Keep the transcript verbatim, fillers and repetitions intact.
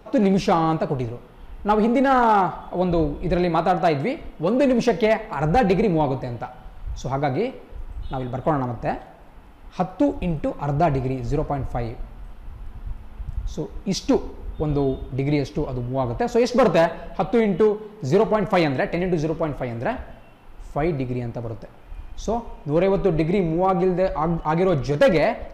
ಹತ್ತು ನಿಮಿಷ ಅಂತ ಕೊಟ್ಟಿದ್ರು. ನಾವು ಹಿಂದಿನ ಒಂದು ಇದರಲ್ಲಿ ಮಾತಾಡ್ತಾ ಇದ್ವಿ ಒಂದು ನಿಮಿಷಕ್ಕೆ ಅರ್ಧ ಡಿಗ್ರಿ ಮೂವ್ ಆಗುತ್ತೆ ಅಂತ. ಸೊ ಹಾಗಾಗಿ ನಾವಿಲ್ಲಿ ಬರ್ಕೊಳ್ಳೋಣ ಮತ್ತೆ ಹತ್ತು ಇಂಟು ಅರ್ಧ degree zero point five. So ಇಷ್ಟು ಒಂದು ಡಿಗ್ರಿಯಷ್ಟು ಅದು ಮೂವ್ ಆಗುತ್ತೆ. ಸೊ ಎಷ್ಟು ಬರುತ್ತೆ? ಹತ್ತು ಇಂಟು ಝೀರೋ ಪಾಯಿಂಟ್ ಫೈವ್ ಅಂದರೆ ten into zero point five ಅಂದರೆ ಫೈವ್ ಡಿಗ್ರಿ ಅಂತ ಬರುತ್ತೆ. ಸೊ ನೂರೈವತ್ತು ಡಿಗ್ರಿ ಮೂವ್ ಆಗಿಲ್ಲದೆ ಆಗಿರೋ ಜೊತೆಗೆ